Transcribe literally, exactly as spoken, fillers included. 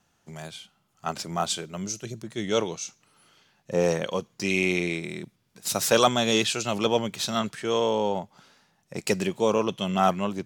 αν θυμάσαι, νομίζω το είχε πει και ο Γιώργος, ε, ότι θα θέλαμε ίσως να βλέπαμε και σε έναν πιο ε, κεντρικό ρόλο τον Άρνολντ,